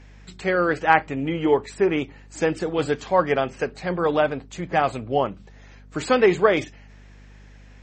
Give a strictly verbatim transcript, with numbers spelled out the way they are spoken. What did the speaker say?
terrorist act in New York City since it was a target on September eleventh, two thousand one. For Sunday's race,